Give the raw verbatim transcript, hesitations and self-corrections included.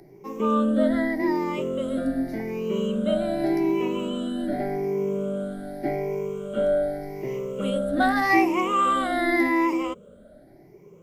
all that I've been dreaming, with my